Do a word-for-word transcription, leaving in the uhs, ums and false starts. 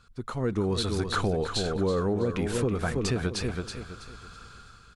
The corridors of the court were already full of activity.